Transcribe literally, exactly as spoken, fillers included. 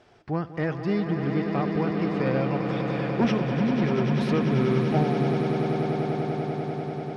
R D W A point F R. Aujourd'hui, euh, nous sommes euh, en